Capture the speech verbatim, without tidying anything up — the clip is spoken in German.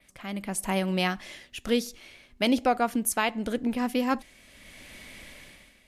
keine Kasteiung mehr. Sprich, wenn ich Bock auf einen zweiten, dritten Kaffee habe,